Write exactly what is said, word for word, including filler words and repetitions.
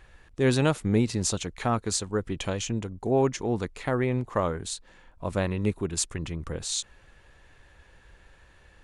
There is enough meat in such a carcass of reputation to gorge all the carrion crows of an iniquitous printing press.